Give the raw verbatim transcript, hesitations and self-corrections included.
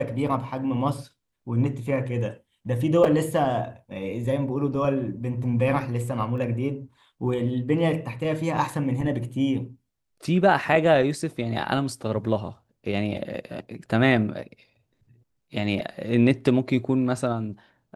كبيره بحجم مصر والنت فيها كده. ده في دول لسه، آه، زي ما بيقولوا دول بنت امبارح لسه معموله جديد، والبنيه التحتيه فيها احسن من هنا بكتير. في بقى حاجة يا يوسف، يعني أنا مستغرب لها يعني. آه، تمام، يعني النت ممكن يكون مثلا